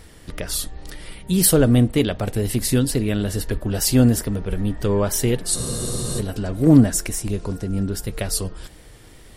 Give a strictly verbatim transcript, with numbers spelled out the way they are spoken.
el caso. Y solamente la parte de ficción serían las especulaciones que me permito hacer de las lagunas que sigue conteniendo este caso